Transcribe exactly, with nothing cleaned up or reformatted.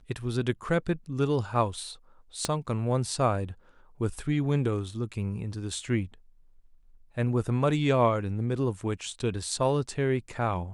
It was a decrepit little house, sunk on one side, with three windows looking into the street, and with a muddy yard in the middle of which stood a solitary cow.